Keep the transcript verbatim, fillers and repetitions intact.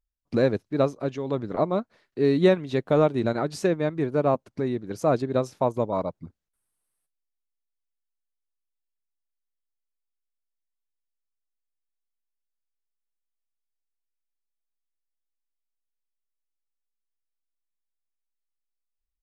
Evet, biraz acı olabilir ama e, yenmeyecek kadar değil. Hani acı sevmeyen biri de rahatlıkla yiyebilir. Sadece biraz fazla baharatlı.